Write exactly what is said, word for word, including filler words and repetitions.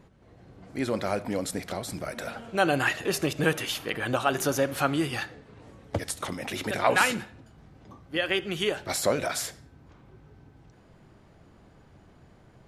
Wieso unterhalten wir uns nicht draußen weiter? Nein, nein, nein, ist nicht nötig. Wir gehören doch alle zur selben Familie. Jetzt komm endlich mit raus. Nein, wir reden hier. Was soll das?